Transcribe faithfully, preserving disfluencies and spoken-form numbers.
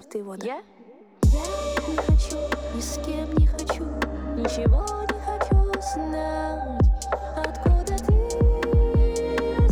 Ты вода. Я? Я не хочу, ни с кем не хочу, ничего не хочу знать. Откуда ты?